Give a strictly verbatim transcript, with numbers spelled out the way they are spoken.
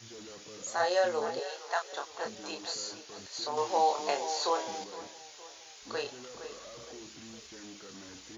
Sayur Lodeh, dark chocolate dips, Soho and Sun. Great.